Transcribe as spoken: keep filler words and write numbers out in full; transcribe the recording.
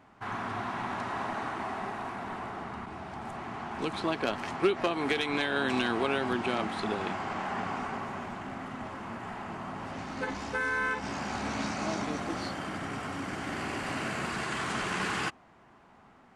Looks like a group of them getting there in their whatever jobs today.